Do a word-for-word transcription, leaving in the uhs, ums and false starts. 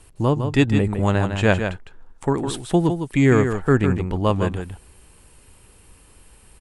Love did make one abject, for it was full of fear of hurting the beloved.